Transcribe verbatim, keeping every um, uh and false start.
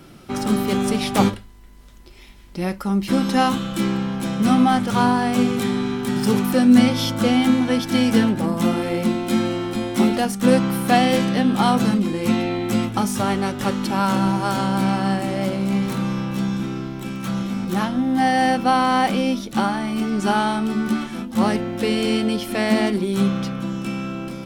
sechsundvierzig, Stopp. Der Computer Nummer drei sucht für mich den richtigen Boy. Und das Glück fällt im Augenblick aus seiner Kartei. Lange war ich einsam, heut bin ich verliebt.